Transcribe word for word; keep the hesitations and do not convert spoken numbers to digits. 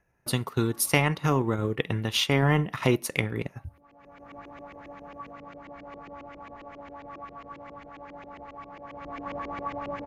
Include Sand Hill Road in the Sharon Heights area.